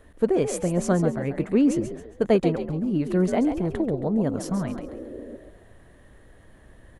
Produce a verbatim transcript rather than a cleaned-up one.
For this they assign a very good reason, that they do not believe there is anything at all on the other side.